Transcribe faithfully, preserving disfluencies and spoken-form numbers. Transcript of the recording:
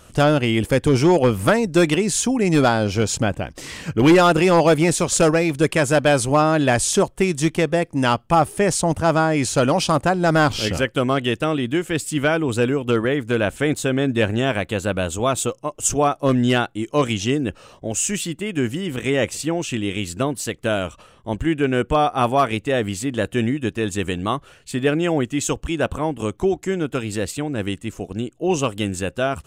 Et il fait toujours vingt degrés sous les nuages ce matin. Louis-André, on revient sur ce rave de Casabazois. La Sûreté du Québec n'a pas fait son travail, selon Chantal Lamarche. Exactement, Gaétan. Les deux festivals aux allures de rave de la fin de semaine dernière à Casabazois, soit Omnia et Origine, ont suscité de vives réactions chez les résidents du secteur. En plus de ne pas avoir été avisés de la tenue de tels événements, ces derniers ont été surpris d'apprendre qu'aucune autorisation n'avait été fournie aux organisateurs